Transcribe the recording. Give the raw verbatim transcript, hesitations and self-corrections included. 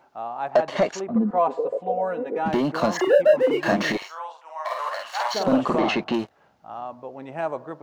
Uh, I've had to sleep across the floor in the guy's dorm to keep them from getting the girls' dorm. Uh, but when you have a group of